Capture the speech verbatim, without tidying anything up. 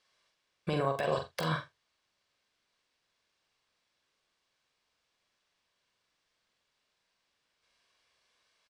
Minua pelottaa.